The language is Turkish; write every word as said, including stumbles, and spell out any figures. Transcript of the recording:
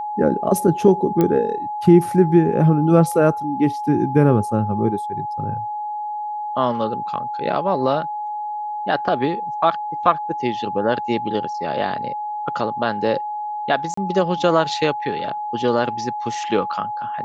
Yani aslında çok böyle keyifli bir hani üniversite hayatım geçti denemez kankam, öyle söyleyeyim sana yani. Anladım kanka. Ya valla, ya tabii farklı farklı tecrübeler diyebiliriz ya. Yani bakalım ben de, ya bizim bir de hocalar şey yapıyor ya. Hocalar bizi pushluyor kanka.